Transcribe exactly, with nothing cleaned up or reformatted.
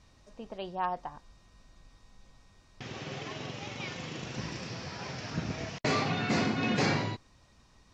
ઉપસ્થિત રહ્યા હતા.